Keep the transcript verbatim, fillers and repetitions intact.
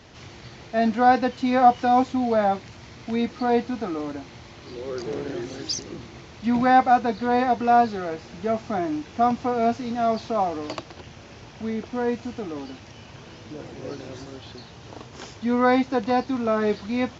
and dry the tears of those who weep, we pray to the Lord. Lord, Lord have mercy. You wept at the grave of Lazarus, your friend. Comfort us in our sorrow. We pray to the Lord. Lord, have mercy. You raised the dead to life. Give